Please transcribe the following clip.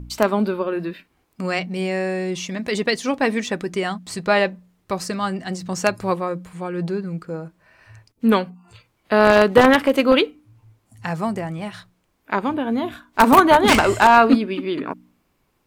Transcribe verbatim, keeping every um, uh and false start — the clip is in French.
juste avant de voir le deux. Ouais, mais euh, je suis même pas, j'ai pas, toujours pas vu le Chapeauté un. C'est pas la, forcément indispensable pour, avoir, pour voir le deux, donc... Euh... Non. Euh, dernière catégorie ? Avant-dernière. Avant-dernière ? Avant-dernière ? Bah, ah oui, oui, oui.